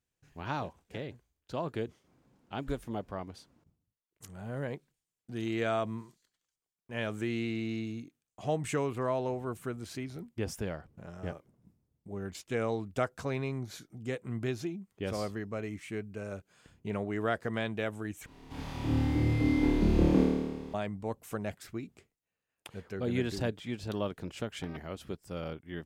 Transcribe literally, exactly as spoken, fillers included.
Wow. Okay. It's all good. I'm good for my promise. All right. The um, now the home shows are all over for the season. Yes, they are. Uh, yeah. We're still duck cleanings getting busy. Yes. So everybody should, uh, you know, we recommend every th- line book for next week. That they're well, you just do. had you just had a lot of construction in your house with uh, your